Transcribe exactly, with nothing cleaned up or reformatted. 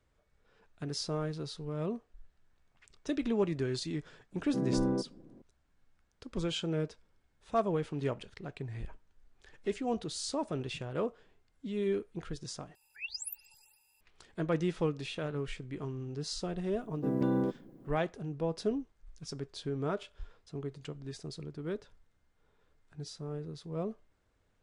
and the size as well. Typically what you do is you increase the distance to position it far away from the object, like in here. If you want to soften the shadow, you increase the size. And by default the shadow should be on this side here, on the right and bottom. That's a bit too much, so I'm going to drop the distance a little bit, and the size as well.